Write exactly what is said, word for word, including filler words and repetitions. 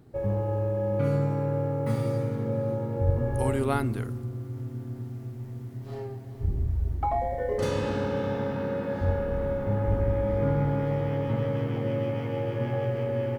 Oriolander.